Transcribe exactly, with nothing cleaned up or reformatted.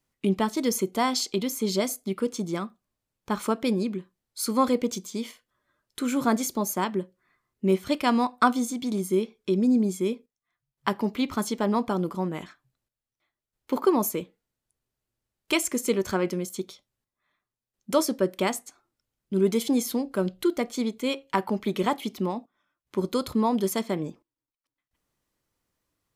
Une partie de ces tâches et de ces gestes du quotidien, parfois pénibles, souvent répétitifs, toujours indispensables, mais fréquemment invisibilisés et minimisés, accomplis principalement par nos grands-mères. Pour commencer, qu'est-ce que c'est le travail domestique ? Dans ce podcast, nous le définissons comme toute activité accomplie gratuitement pour d'autres membres de sa famille.